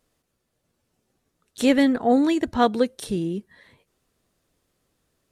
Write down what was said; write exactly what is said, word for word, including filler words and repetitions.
Given only the public key,